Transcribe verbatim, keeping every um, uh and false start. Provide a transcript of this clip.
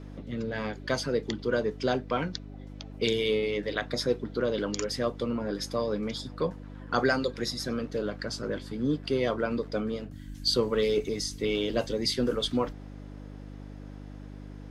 en la Casa de Cultura de Tlalpan, eh, de la Casa de Cultura de la Universidad Autónoma del Estado de México, hablando precisamente de la Casa de Alfeñique, hablando también sobre este, la tradición de los muertos